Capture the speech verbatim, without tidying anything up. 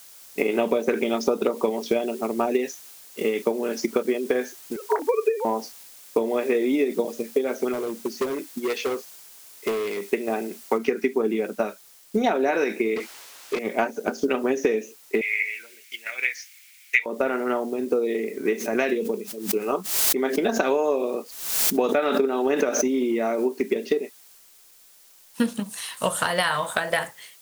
Eh, no puede ser que nosotros, como ciudadanos normales, eh, comunes y corrientes, nos comportemos como es debido y como se espera hacer una confusión y ellos eh, tengan cualquier tipo de libertad. Ni hablar de que eh, hace, hace unos meses eh, los legisladores votaron un aumento de, de salario, por ejemplo, ¿no? ¿Te imaginas a vos votándote un aumento así a gusto y piacere? Ojalá, ojalá.